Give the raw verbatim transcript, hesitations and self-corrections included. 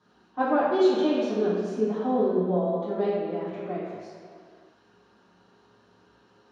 I brought Mister Jamieson up to see the hole in the wall directly after breakfast.